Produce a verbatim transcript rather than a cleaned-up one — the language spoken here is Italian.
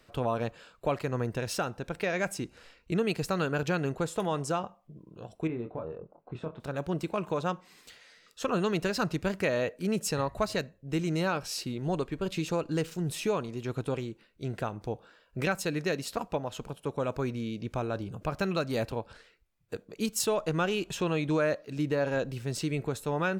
trovare qualche nome interessante, perché ragazzi i nomi che stanno emergendo in questo Monza, qui, qui sotto tra gli appunti qualcosa, sono dei nomi interessanti perché iniziano quasi a delinearsi in modo più preciso le funzioni dei giocatori in campo, grazie all'idea di Stroppa, ma soprattutto quella poi di, di Palladino. Partendo da dietro, Izzo e Marie sono i due leader difensivi in questo momento.